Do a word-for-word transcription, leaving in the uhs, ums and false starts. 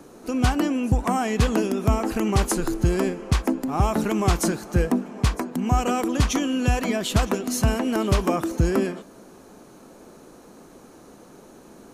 Mənim bu ayrılıq axırıma çıxdı, axırıma çıxdı. Maraqlı günlər yaşadıq səndən o vaxtı.